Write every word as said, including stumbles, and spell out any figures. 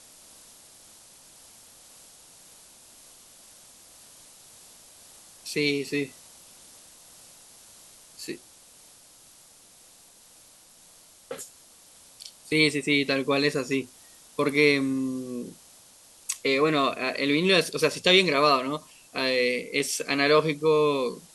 Sí, sí, sí, sí, sí, sí, tal cual es así. Porque, mm, eh, bueno, a- el vinilo es, o sea, si está bien grabado, ¿no? Eh, es analógico,